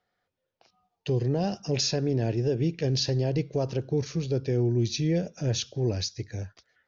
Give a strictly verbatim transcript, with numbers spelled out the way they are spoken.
Tornà al seminari de Vic a ensenyar-hi quatre cursos de teologia escolàstica.